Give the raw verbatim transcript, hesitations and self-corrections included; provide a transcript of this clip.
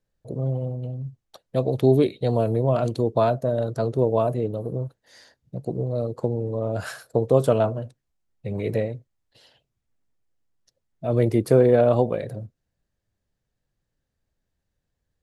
cũng nó cũng thú vị, nhưng mà nếu mà ăn thua quá, thắng thua quá thì nó cũng nó cũng ờ, không ờ, không tốt cho lắm ấy. Mình nghĩ thế. À, mình thì chơi ờ, hậu vệ thôi.